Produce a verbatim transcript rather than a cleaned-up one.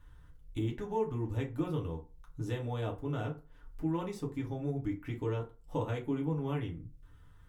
এইটো বৰ দুৰ্ভাগ্যজনক যে মই আপোনাক পুৰণি চকীসমূহ বিক্ৰী কৰাত সহায় কৰিব নোৱাৰিম।